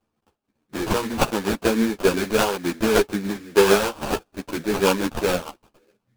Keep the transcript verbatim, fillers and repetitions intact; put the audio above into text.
Les ambitions britanniques à l'égard des deux républiques boïares étaient désormais claires.